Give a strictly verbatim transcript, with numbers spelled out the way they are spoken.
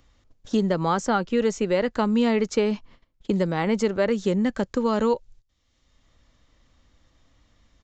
இந்த மாசம் அக்யூரசி வேற கம்மி ஆயிடுச்சே, இந்த மேனேஜர் வேற என்ன கத்துவாரோ?